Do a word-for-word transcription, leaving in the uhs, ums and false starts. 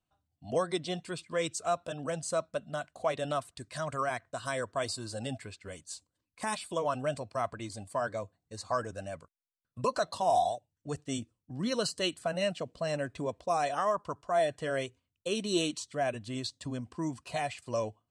Mortgage interest rates up and rents up, but not quite enough to counteract the higher prices and interest rates. Cash flow on rental properties in Fargo is harder than ever. Book a call with the Real Estate Financial Planner to apply our proprietary eighty-eight strategies to improve cash flow